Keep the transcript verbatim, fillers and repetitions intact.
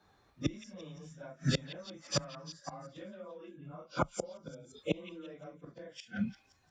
This means that generic terms are generally not afforded any legal protection.